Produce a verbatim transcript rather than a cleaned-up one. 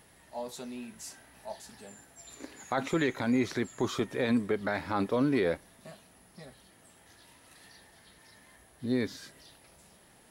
also needs oxygen. Actually, you can easily push it in by hand only. Yeah, here. Yes.